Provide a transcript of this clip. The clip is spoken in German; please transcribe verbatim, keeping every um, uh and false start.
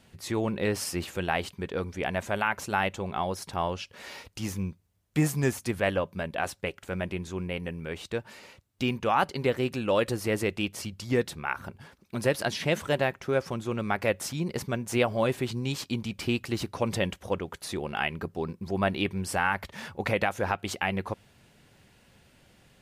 ist, sich vielleicht mit irgendwie einer Verlagsleitung austauscht, diesen Business Development Aspekt, wenn man den so nennen möchte, den dort in der Regel Leute sehr, sehr dezidiert machen. Und selbst als Chefredakteur von so einem Magazin ist man sehr häufig nicht in die tägliche Content-Produktion eingebunden, wo man eben sagt, okay, dafür habe ich eine